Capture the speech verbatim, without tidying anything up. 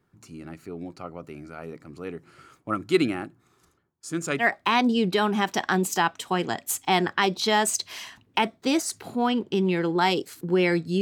and I feel, we'll talk about the anxiety that comes later. What I'm getting at, since I... And you don't have to unstop toilets. And I just, at this point in your life where you